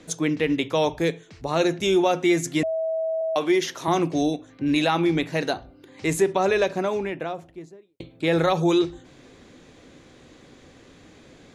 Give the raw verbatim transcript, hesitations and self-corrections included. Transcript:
Quinton de Kock Bharatiya Yuva तेज गेंदबाज आवेश खान को नीलामी में खरीदा। इससे पहले लखनऊ ने ड्राफ्ट के जरिए के एल राहुल